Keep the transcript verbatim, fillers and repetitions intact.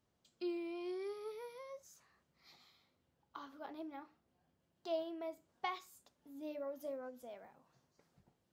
is, oh, I've got a name now, Gamers Best zero zero zero.